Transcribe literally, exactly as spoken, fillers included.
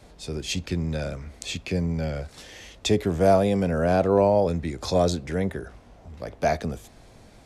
so that she can uh, she can uh, take her Valium and her Adderall and be a closet drinker, like back in the